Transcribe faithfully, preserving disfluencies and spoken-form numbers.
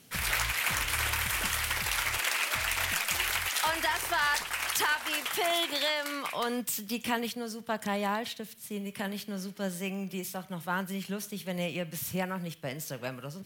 Und das war Tabby Pilgrim und die kann nicht nur super Kajalstift ziehen, die kann nicht nur super singen, die ist auch noch wahnsinnig lustig, wenn ihr ihr bisher noch nicht bei Instagram oder so